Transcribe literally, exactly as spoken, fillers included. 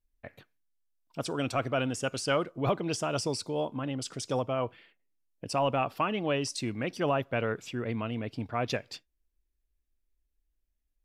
That's what we're going to talk about in this episode. Welcome to Side Hustle School. My name is Chris Guillebeau. It's all about finding ways to make your life better through a money-making project.